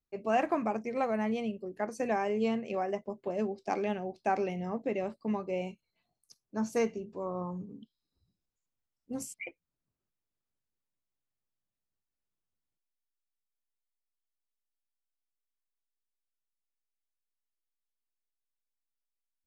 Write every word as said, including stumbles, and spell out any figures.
eh, poder compartirlo con alguien, inculcárselo a alguien, igual después puede gustarle o no gustarle, ¿no? Pero es como que, no sé, tipo, no sé.